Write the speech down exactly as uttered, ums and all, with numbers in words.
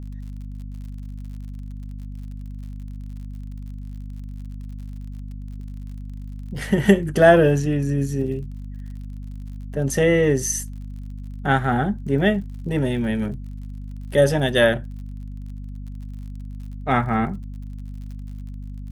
Claro, sí, sí, sí. Entonces, ajá, dime, dime, dime, dime. ¿Qué hacen allá? Ajá.